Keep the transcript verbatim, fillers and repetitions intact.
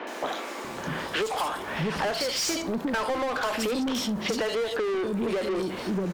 je crois. Alors c'est un roman graphique, c'est-à-dire qu'il y a des